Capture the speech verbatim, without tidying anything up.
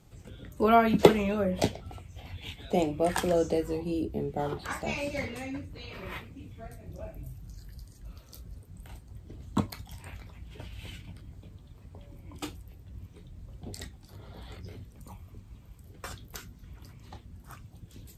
What are you putting in yours? I think buffalo, desert heat, and barbecue sauce.